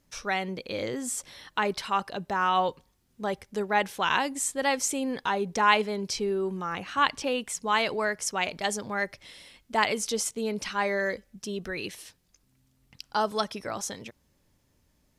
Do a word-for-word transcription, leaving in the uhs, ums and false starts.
trend is. I talk about like the red flags that I've seen. I dive into my hot takes, why it works, why it doesn't work. That is just the entire debrief of Lucky Girl Syndrome.